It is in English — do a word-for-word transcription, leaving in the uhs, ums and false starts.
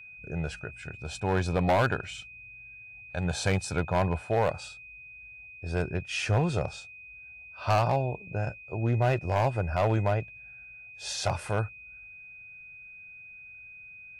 in the scriptures, the stories of the martyrs and the saints that have gone before us, is that it shows us how that we might love and how we might suffer